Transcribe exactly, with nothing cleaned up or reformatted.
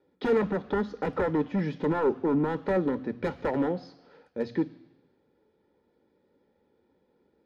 Quelle importance accordes-tu justement au, au mental dans tes performances? Est-ce que